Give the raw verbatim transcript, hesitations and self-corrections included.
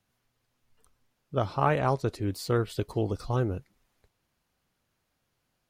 The high altitude serves to cool the climate.